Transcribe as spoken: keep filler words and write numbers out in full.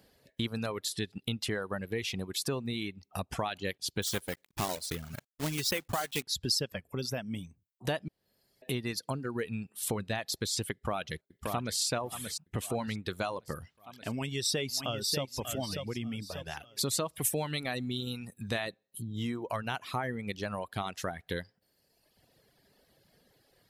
even though it's an interior renovation, it would still need a project-specific policy on it. When you say project-specific, what does that mean? That it is underwritten for that specific project. project. If I'm a self-performing developper. And when you say uh, self-performing, uh, what do you mean by that? So self-performing, I mean that you are not hiring a general contractor.